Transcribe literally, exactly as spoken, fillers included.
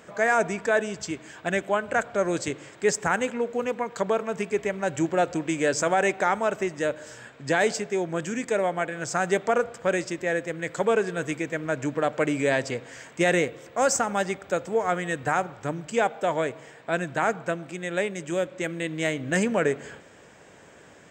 કયા અધિકારી છે અને કોન્ટ્રાક્ટરો છે કે સ્થાનિક લોકોને પણ ખબર નથી કે તેમના ઝૂંપડા તૂટી ગયા. સવારે કામ અર્થે જાય છે તેઓ મજૂરી કરવા માટે અને સાંજે પરત ફરે છે ત્યારે તેમને ખબર જ નથી કે તેમના ઝૂંપડા પડી ગયા છે. ત્યારે અસામાજિક તત્વો આવીને ધાક ધમકી આપતા હોય અને ધાક ધમકીને લઈને જો તેમને ન્યાય નહીં મળે